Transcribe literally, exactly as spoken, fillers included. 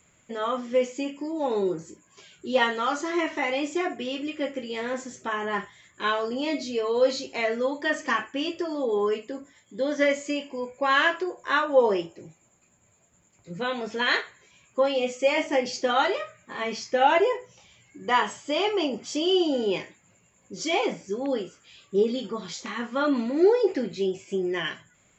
nove, versículo onze. E a nossa referência bíblica, crianças, para a aulinha de hoje é Lucas capítulo oito, dos versículos quatro ao oito. Vamos lá conhecer essa história? A história da sementinha. Jesus, ele gostava muito de ensinar.